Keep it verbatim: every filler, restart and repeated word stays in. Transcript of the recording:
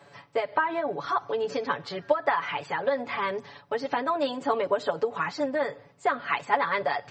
在八月五号为您现场直播的海峡论坛，我是樊东宁，从美国首都华盛顿向海峡两岸的